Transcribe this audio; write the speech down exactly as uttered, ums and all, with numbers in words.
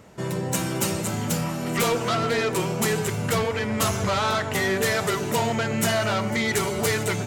Float my level with the gold in my pocket. Every woman that I meet